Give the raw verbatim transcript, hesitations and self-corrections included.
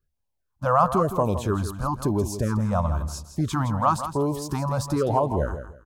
Their outdoor furniture is built to withstand the elements, featuring rust-proof stainless steel hardware,